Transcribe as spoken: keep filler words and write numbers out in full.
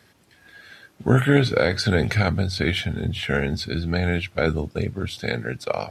Workers' accident compensation insurance is managed by the Labour Standards Office.